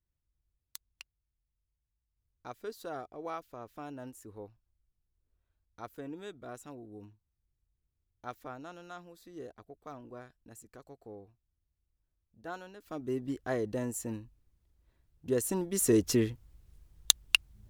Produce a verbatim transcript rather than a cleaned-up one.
Afasu a ɔwɔ afaafa anan si hɔ. Afaanu ebaasa wowɔ mu. Afaanan no n'ahosu yɛ akokɔ angua na sika kɔkɔɔ. Dan no ne fa beebi ayɛ dansin. Duasin bi si ekyir.